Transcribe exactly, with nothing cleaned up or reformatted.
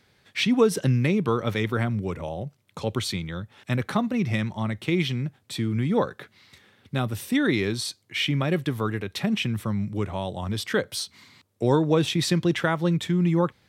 She was a neighbor of Abraham Woodhull, Culper Senior, and accompanied him on occasion to New York. Now, the theory is she might have diverted attention from Woodhull on his trips. Or was she simply traveling to New York